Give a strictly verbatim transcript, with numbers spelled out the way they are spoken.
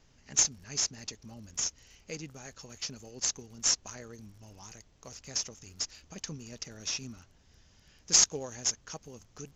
and some nice magic moments, aided by a collection of old-school inspiring melodic orchestral themes by Tomiya Terashima. The score has a couple of good